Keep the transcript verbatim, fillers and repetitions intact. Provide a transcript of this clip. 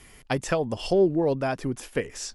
I tell the whole world that to its face.